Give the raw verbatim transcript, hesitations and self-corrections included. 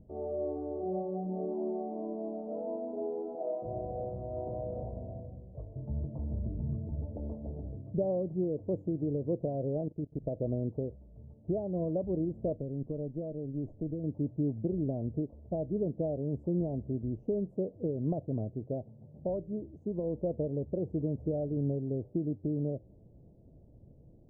Da oggi è possibile votare anticipatamente. Piano laburista per incoraggiare gli studenti più brillanti a diventare insegnanti di scienze e matematica. Oggi si vota per le presidenziali nelle Filippine.